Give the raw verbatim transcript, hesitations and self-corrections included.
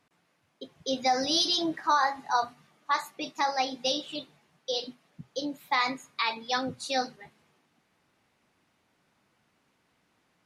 It is a leading cause of hospitalization in infants and young children.